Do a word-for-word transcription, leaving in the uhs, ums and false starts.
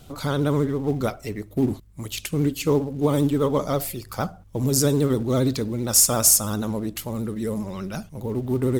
kanda mu bibuga ebikulu mu kitundu ky'obugwanjuba bwa Afrika omuzannyo bwe gwali tegunnasaasaana mu bitundu by'omunda ng'oluguudo lwe